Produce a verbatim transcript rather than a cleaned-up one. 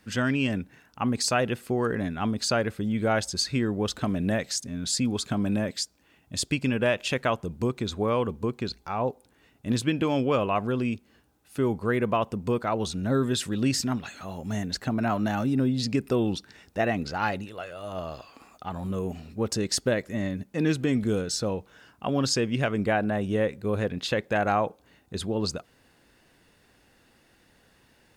journey, and I'm excited for it. And I'm excited for you guys to hear what's coming next and see what's coming next. And speaking of that, check out the book as well. The book is out and it's been doing well. I really feel great about the book. I was nervous releasing. I'm like, oh, man, it's coming out now. You know, you just get those that anxiety like, oh, I don't know what to expect. And and it's been good. So I want to say if you haven't gotten that yet, go ahead and check that out as well as the